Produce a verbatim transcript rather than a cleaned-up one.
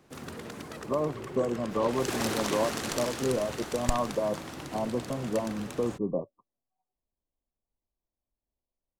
Thus, there is a Robert England Ross correctly as it turned out that Anderson joined himself to death.